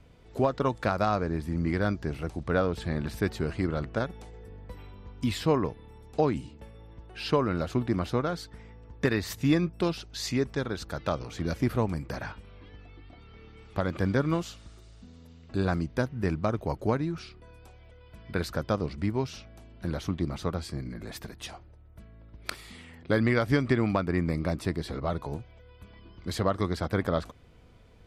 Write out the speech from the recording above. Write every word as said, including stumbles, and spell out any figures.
cuatro cadáveres de inmigrantes recuperados en el estrecho de Gibraltar y solo hoy, solo en las últimas horas, trescientos siete rescatados, y la cifra aumentará. Para entendernos, la mitad del barco Aquarius rescatados vivos en las últimas horas en el estrecho. La inmigración tiene un banderín de enganche, que es el barco, ese barco que se acerca a las